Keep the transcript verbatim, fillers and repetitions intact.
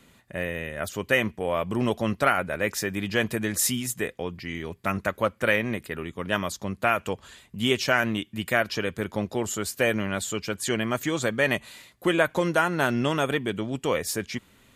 eh, a suo tempo a Bruno Contrada, l'ex dirigente del SISDE, oggi ottantaquattrenne, che lo ricordiamo ha scontato dieci anni di carcere per concorso esterno in un'associazione mafiosa. Ebbene, quella condanna non avrebbe dovuto esserci.